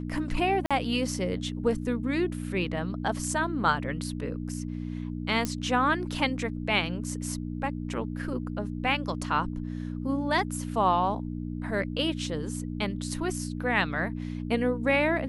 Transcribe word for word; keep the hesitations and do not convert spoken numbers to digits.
Compare that usage with the rude freedom of some modern spooks. As John Kendrick Banks, spectral kook of Bangletop, who lets fall her H's and twists grammar in a rare